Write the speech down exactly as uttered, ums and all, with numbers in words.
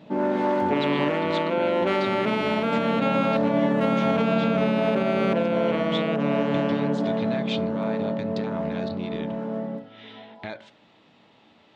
The connection right up and down as needed. At